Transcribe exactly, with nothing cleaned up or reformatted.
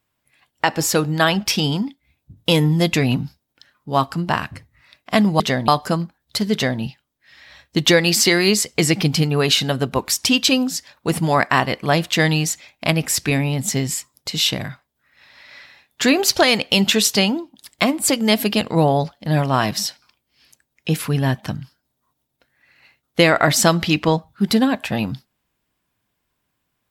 Episode nineteen, In the Dream. Welcome back and welcome to The Journey. The Journey series is a continuation of the book's teachings with more added life journeys and experiences to share. Dreams play an interesting and significant role in our lives, if we let them. There are some people who do not dream.